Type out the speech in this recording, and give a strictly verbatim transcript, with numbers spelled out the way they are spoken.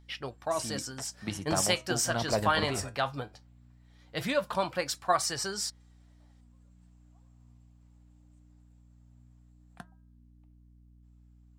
processes si in sectors such as finance and government. If you have complex processes,